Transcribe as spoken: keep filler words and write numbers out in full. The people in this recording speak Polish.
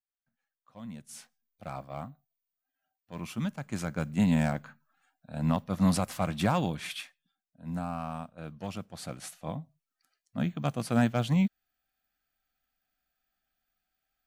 koniec prawa, poruszymy takie zagadnienie jak no, pewną zatwardziałość na Boże poselstwo. No i chyba to, co najważniejsze,